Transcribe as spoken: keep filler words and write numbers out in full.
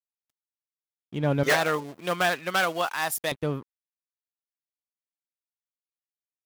You know, no yeah. matter no matter no matter what aspect of